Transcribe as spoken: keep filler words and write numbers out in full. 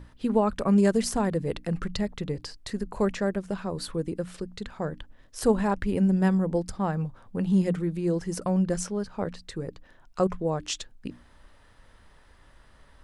He walked on the other side of it and protected it, to the courtyard of the house where the afflicted heart, so happy in the memorable time when he had revealed his own desolate heart to it, outwatched the